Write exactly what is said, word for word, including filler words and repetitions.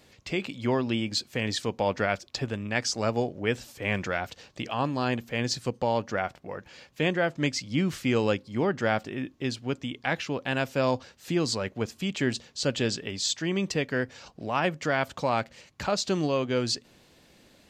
Take your league's fantasy football draft to the next level with FanDraft, the online fantasy football draft board. FanDraft makes you feel like your draft is what the actual N F L feels like, with features such as a streaming ticker, live draft clock, custom logos,